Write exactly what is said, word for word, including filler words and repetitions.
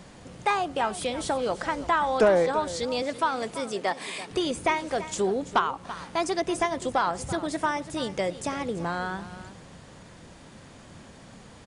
代表选手有看到哦，那时候十年是放了自己的第三个主宝，但这个第三个主宝似乎是放在自己的家里吗？